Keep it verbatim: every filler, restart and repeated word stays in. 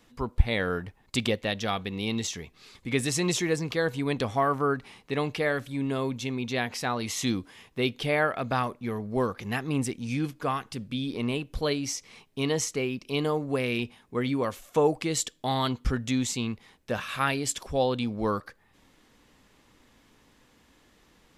prepared to get that job in the industry. Because this industry doesn't care if you went to Harvard. They don't care if you know Jimmy, Jack, Sally, Sue. They care about your work. And that means that you've got to be in a place, in a state, in a way where you are focused on producing the highest quality work